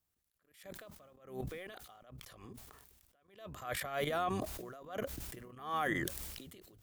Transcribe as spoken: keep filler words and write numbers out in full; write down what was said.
कृषकपर्वरूपेण आरब्धं तमिळभाषायाम् उळवर् तिरुनाळ् इति उच्यते।